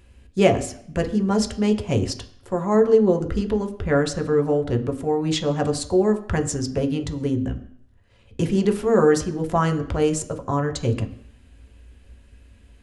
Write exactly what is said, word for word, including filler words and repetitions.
Yes, but he must make haste, for hardly will the people of Paris have revolted before we shall have a score of princes begging to lead them. If he defers, he will find the place of honor taken."